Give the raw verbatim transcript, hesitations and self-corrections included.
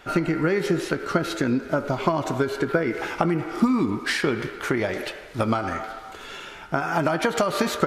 I think it raises the question at the heart of this debate. I mean, who should create the money? Uh, and I just ask this question.